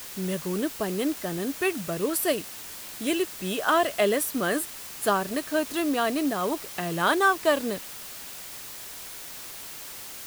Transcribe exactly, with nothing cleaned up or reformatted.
مےٚ گوٚو نہٕ پننین کنن پیٹھ بھروسے ییٚلہ پی آر ایلس منٛز ژارنہٕ خٲطرٕ میانہ ناوک اعلان آو کرنہٕ۔